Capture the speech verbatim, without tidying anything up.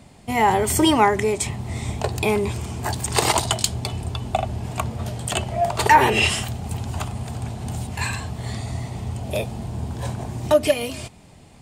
yeah, at a flea market, and um, it, okay.